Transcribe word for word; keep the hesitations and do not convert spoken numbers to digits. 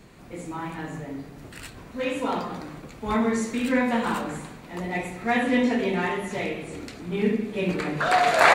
is my husband. Please welcome former Speaker of the House and the next President of the United States, Newt Gingrich.